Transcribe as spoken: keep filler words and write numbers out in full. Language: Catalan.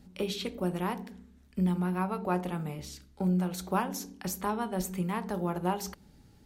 Eixe quadrat n'amagava quatre més, un dels quals estava destinat a guardar els